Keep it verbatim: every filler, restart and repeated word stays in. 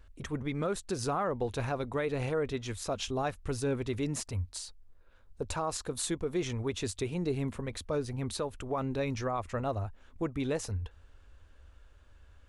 it would be most desirable to have a greater heritage of such life-preservative instincts. The task of supervision, which is to hinder him from exposing himself to one danger after another, would be lessened.